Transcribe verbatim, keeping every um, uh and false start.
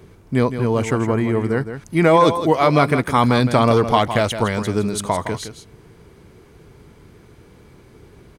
Neil, Neil, Neil Lesher, everybody, everybody over there. there. You know, you know look, I'm, I'm not going to comment on other podcast, podcast brands within this caucus. caucus.